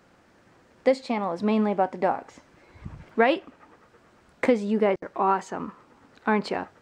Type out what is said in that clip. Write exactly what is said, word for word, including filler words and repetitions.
This channel is mainly about the dogs. Right? Because you guys are awesome, aren't ya?